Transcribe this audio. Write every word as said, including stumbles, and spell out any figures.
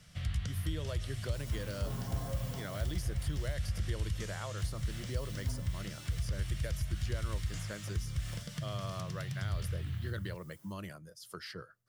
you feel like you're going to get a, you know, at least a two X to be able to get out or something, you'll be able to make some money on this. And I think that's the general consensus uh, right now is that you're going to be able to make money on this for sure.